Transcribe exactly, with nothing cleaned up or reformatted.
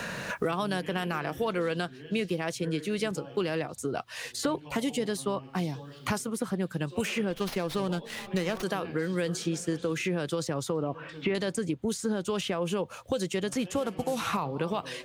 然后呢跟他拿了货的人呢没有给他钱，也就这样子不了了之了。所以他就觉得说，哎呀，他是不是很有可能不适合做销售呢？那要知道人人其实都适合做销售的哦，觉得自己不适合做销售或者觉得自己做的不够好的话，